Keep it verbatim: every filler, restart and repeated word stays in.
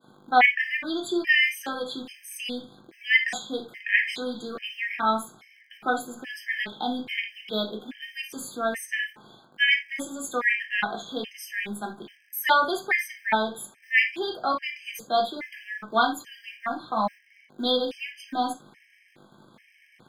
But I'll read it to you so that you can see what you actually do in your house. Of course, this goes like any kid. It can destroy something. This is a story about a pig destroying something. So this person writes, a pig opened his bedroom door once when they weren't home, made a huge mess,